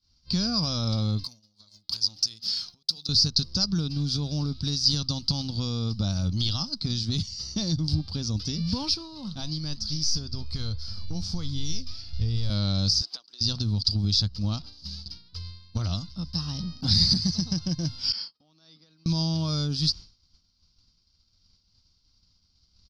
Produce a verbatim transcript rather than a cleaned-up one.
Euh, qu'on va vous présenter autour de cette table. Nous aurons le plaisir d'entendre euh, bah, Mira, que je vais vous présenter. Bonjour. Animatrice donc euh, au foyer, et euh, c'est un plaisir de vous retrouver chaque mois. Voilà. Oh, pareil. On a également euh, juste